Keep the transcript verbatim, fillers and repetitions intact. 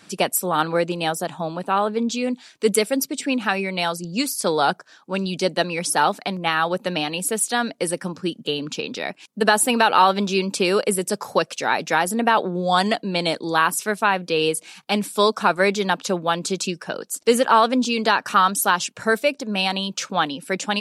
to get salon-worthy nails at home with Olive and June, the difference between how your nails used to look when you did them yourself and now with the Mani system is a complete game changer. The best thing about Olive and June too is it's a quick dry. Dries in about one minute, lasts for five days, and full coverage in up to one to two coats. Visit olive and june dot com slash perfect mani twenty for twenty